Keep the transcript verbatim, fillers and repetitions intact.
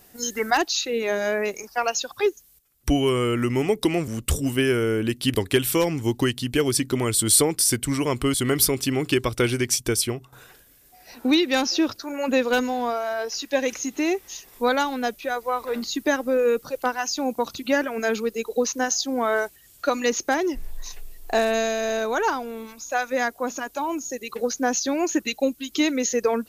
gagner des matchs et, euh, et faire la surprise. Pour euh, le moment, comment vous trouvez euh, l'équipe? Dans quelle forme? Vos coéquipières aussi, comment elles se sentent? C'est toujours un peu ce même sentiment qui est partagé d'excitation? Oui, bien sûr, tout le monde est vraiment euh, super excité. Voilà, on a pu avoir une superbe préparation au Portugal. On a joué des grosses nations euh, comme l'Espagne. Euh, voilà, on savait à quoi s'attendre. C'est des grosses nations, c'était compliqué, mais c'est dans le